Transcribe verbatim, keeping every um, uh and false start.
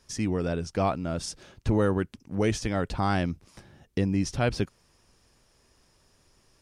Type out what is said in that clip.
see where that has gotten us to where we're wasting our time in these types of